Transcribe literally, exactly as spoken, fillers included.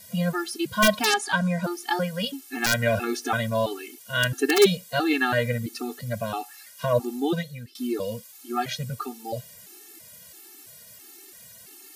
University podcast. I'm your host, Ellie Lee. And I'm your host, Danny Morley. And today, Ellie and I are going to be talking about how the more that you heal, you actually become more